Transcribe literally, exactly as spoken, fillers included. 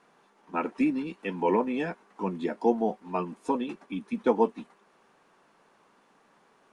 Martini en Bolonia con Giacomo Manzoni y Tito Gotti.